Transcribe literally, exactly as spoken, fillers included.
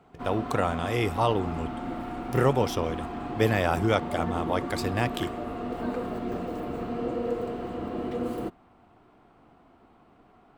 Että Ukraina ei halunnut provosoida Venäjää hyökkäämään, vaikka se näki.